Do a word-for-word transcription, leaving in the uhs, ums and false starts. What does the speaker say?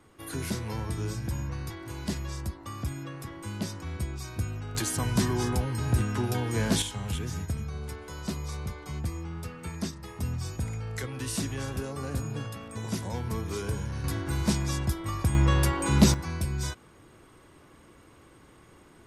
que je m'en vais. Tes sanglots longs n'y pourront rien changer. Comme d'ici bien Verlaine au vent mauvais.